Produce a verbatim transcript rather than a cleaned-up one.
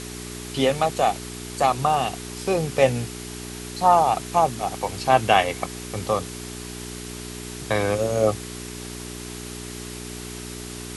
เพี้ยนมาจากจาม่าซึ่งเป็นผ้าผ้าบ่าของชาติใดครับคุณต้นเออ